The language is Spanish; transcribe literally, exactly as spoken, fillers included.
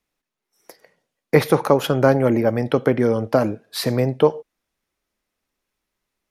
Estos causan daño al ligamento periodontal, cemento